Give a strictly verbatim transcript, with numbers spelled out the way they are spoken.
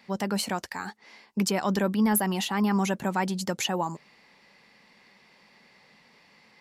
złotego środka, gdzie odrobina zamieszania może prowadzić do przełomu.